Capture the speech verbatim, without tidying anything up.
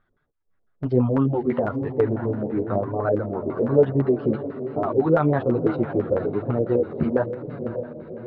যে মূল মুভিটা আছে তেলুগু মুভি বা মালায়ালাম মুভি, এগুলো যদি দেখি, আহ, ওগুলো আমি আসলে বেশি প্রিফার করি। এখানে যে ভিলেন